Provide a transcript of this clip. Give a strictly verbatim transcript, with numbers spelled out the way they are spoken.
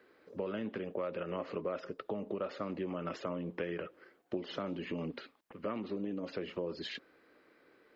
Bolentro enquadra no Afrobasket com o coração de uma nação inteira, pulsando junto. Vamos unir nossas vozes.